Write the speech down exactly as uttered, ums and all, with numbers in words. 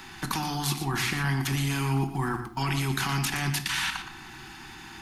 calls or sharing video or audio content.